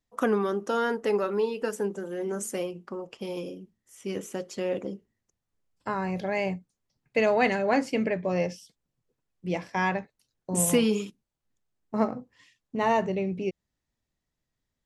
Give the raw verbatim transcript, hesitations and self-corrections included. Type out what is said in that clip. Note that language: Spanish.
con un montón, tengo amigos, entonces no sé, como que sí está chévere. Ay, re. Pero bueno, igual siempre podés viajar o, Sí, o nada te lo impide.